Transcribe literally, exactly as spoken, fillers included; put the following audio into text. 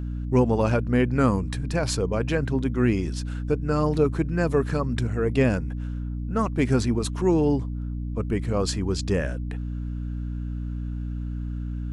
Romola had made known to Tessa by gentle degrees that Naldo could never come to her again, not because he was cruel, but because he was dead.